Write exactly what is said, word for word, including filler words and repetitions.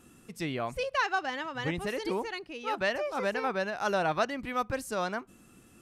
Inizio io. Sì, dai, va bene, va bene. Posso iniziare tu? Iniziare anche io. Va bene, sì, va sì, bene, sì. va bene. Allora, vado in prima persona.